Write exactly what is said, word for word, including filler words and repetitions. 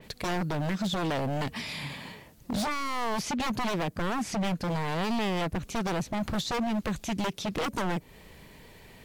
cœur de Marjolaine. Je... C'est bientôt les vacances, c'est bientôt Noël et à partir de la semaine prochaine, une partie de l'équipe est en vacances.